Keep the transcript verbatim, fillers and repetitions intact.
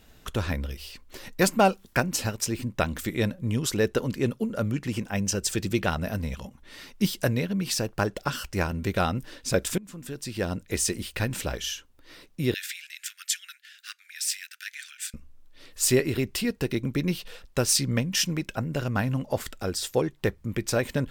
Doktor Heinrich, erstmal ganz herzlichen Dank für Ihren Newsletter und Ihren unermüdlichen Einsatz für die vegane Ernährung. Ich ernähre mich seit bald acht Jahren vegan, seit fünfundvierzig Jahren esse ich kein Fleisch. Ihre vielen Informationen haben mir sehr dabei geholfen. Sehr irritiert dagegen bin ich, dass Sie Menschen mit anderer Meinung oft als Volldeppen bezeichnen